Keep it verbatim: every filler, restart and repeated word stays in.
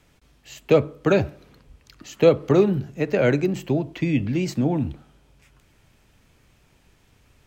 Støple. Støplen etter elgen sto tydelig i snoren.